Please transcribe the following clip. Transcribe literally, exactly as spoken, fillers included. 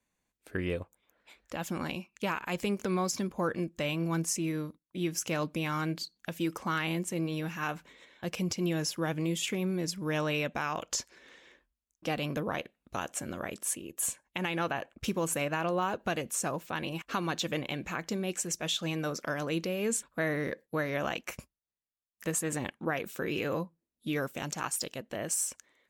for you? Definitely. Yeah. I think the most important thing once you, you've scaled beyond a few clients and you have a continuous revenue stream is really about getting the right butts in the right seats. And I know that people say that a lot, but it's so funny how much of an impact it makes, especially in those early days where, where you're like, this isn't right for you. You're fantastic at this.